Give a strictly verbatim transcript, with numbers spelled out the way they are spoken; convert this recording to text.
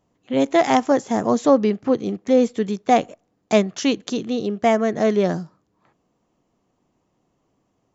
greater efforts have also been put in place to detect and treat kidney impairment earlier